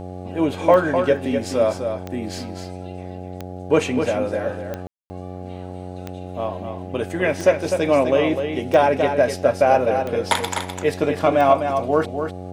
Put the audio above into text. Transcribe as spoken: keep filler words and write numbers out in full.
It was harder to get these uh, these bushings out of there. Um, but if you're going to set this thing on a lathe, you got to get that stuff out of there because it's going to come out the worst.